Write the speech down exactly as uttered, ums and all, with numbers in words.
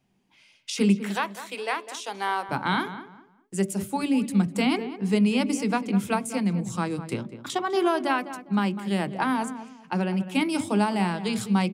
שלקראת תחילת השנה הבאה, זה צפוי להתמתן ונהיה בסביבת אינפלציה נמוכה יותר. עכשיו אני לא יודעת מה יקרה עד אז, אבל אני כן יכולה להעריך מה יקרה.